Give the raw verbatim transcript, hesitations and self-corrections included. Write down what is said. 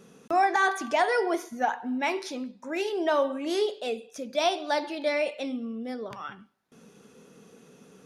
Nordahl, together with the mentioned Green No Li, is today legendary in Milan.